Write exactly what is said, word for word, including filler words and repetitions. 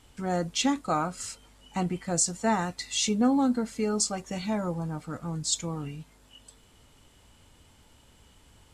read Chekhov, and because of that, she no longer feels like the heroine of her own story.